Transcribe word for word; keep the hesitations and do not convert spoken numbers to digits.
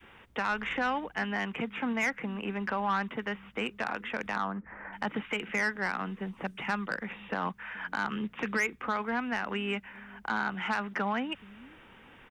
dog show, and then kids from there can even go on to the state dog show down at the state fairgrounds in September. So um, it's a great program that we um, have going.